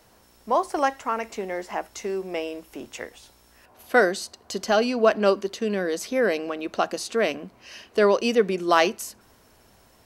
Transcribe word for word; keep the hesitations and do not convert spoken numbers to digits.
Most electronic tuners have two main features. First, to tell you what note the tuner is hearing when you pluck a string, there will either be lights